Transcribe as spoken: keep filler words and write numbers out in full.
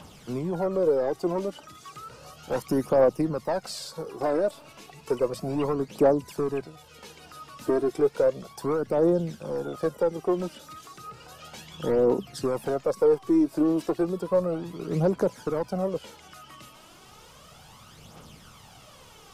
níu holur eða átján holur, eftir hvaða tíma dags það er. Til dæmis níu holur gjald fyrir, fyrir klukkan tvö daginn er fimmtán hundruð krónur og síðan þrepast það upp í þrjú þúsund fimm hundruð krónur um helgar fyrir átján holur.